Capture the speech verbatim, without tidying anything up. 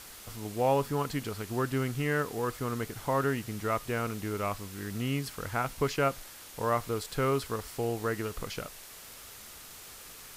off of a wall if you want to, just like we're doing here, or if you want to make it harder, you can drop down and do it off of your knees for a half push-up, or off those toes for a full regular push-up.